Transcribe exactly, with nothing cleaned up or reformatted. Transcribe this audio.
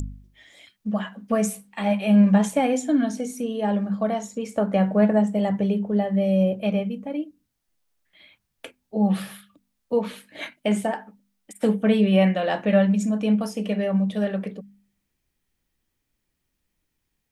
Buah, pues, ah, en base a eso, no sé si a lo mejor has visto o te acuerdas de la película de Hereditary. Uf, uf, esa sufrí viéndola, pero al mismo tiempo sí que veo mucho de lo que tú.